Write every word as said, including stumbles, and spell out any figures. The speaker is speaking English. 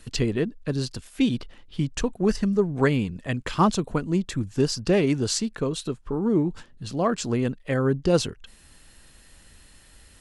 Irritated at his defeat, he took with him the rain, and consequently to this day the seacoast of Peru is largely an arid desert.